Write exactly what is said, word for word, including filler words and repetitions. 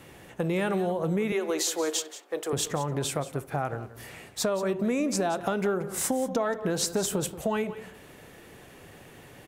And the animal immediately switched into a strong disruptive pattern. So it means that under full darkness, this was zero point